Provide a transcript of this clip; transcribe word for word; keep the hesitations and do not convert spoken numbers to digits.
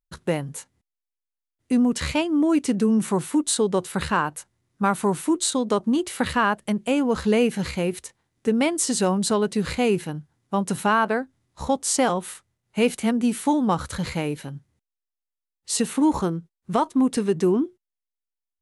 bent. U moet geen moeite doen voor voedsel dat vergaat, maar voor voedsel dat niet vergaat en eeuwig leven geeft. De mensenzoon zal het u geven, want de Vader, God zelf, heeft hem die volmacht gegeven. Ze vroegen: wat moeten we doen?